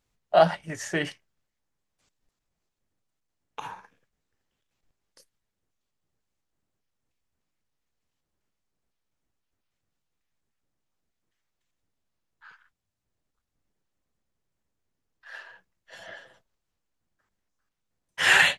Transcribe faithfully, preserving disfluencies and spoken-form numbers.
Ay, sí.